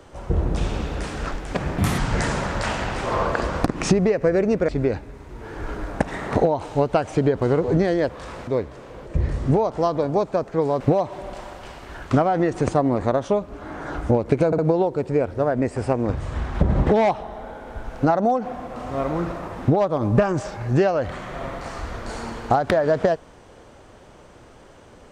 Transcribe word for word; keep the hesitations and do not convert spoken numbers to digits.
К себе, поверни к себе. О, вот так себе поверни. Нет, нет, ладонь. Вот ладонь, вот ты открыл ладонь. Во. Давай вместе со мной, хорошо? Вот, ты как бы локоть вверх, давай вместе со мной. О! Нормуль? Нормуль. Вот он, дэнс, делай. Опять, опять.